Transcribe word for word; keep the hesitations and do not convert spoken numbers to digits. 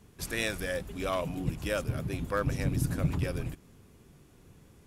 It stands that we all move together. I think Birmingham needs to come together and do